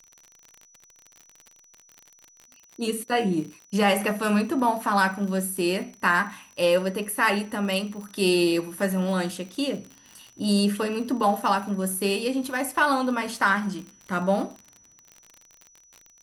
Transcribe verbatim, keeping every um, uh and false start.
Isso aí. Jéssica, foi muito bom falar com você, tá? É, eu vou ter que sair também porque eu vou fazer um lanche aqui. E foi muito bom falar com você e a gente vai se falando mais tarde, tá bom?